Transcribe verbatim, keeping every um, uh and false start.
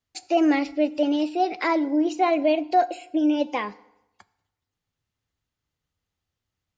Los temas pertenecen a Luis Alberto Spinetta.